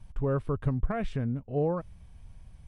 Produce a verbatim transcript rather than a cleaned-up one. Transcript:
for compression or